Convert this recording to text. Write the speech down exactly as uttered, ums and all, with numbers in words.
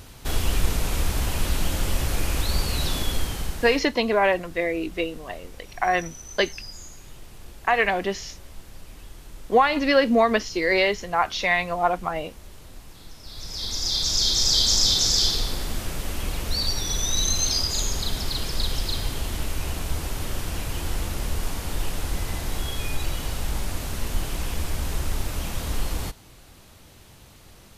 So I used to think about it in a very vain way. Like, I'm, like, I don't know, just wanting to be, like, more mysterious and not sharing a lot of my...